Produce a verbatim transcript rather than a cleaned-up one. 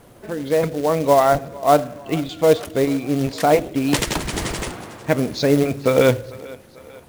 For example, one guy, I'd, he's supposed to be in safety, haven't seen him for